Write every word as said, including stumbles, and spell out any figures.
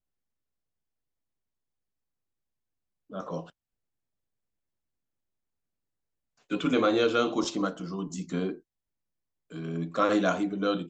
D'accord. De toutes les manières, j'ai un coach qui m'a toujours dit que euh, quand il arrive l'heure de